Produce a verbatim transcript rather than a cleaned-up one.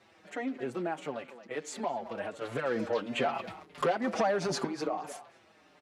Train is the Master Link. It's small, but it has a very important job. Grab your pliers and squeeze it off.